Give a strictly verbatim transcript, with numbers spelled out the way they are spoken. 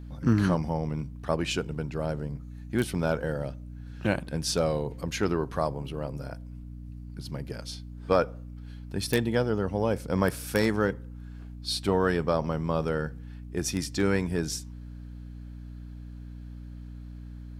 like mm-hmm. come home and probably shouldn't have been driving. He was from that era. Right. And so I'm sure there were problems around that, is my guess. But they stayed together their whole life. And my favorite story about my mother is he's doing his